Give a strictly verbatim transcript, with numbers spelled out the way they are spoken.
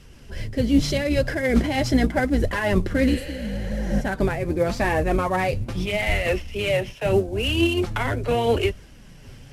Because you share your current passion and purpose. I am pretty talking about Every Girl Shines. Am I right? Yes, yes. So we, our goal is